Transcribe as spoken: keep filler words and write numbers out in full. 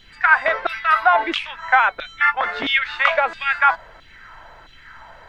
Carretando as nove sucadas, onde eu chego as vagabundas.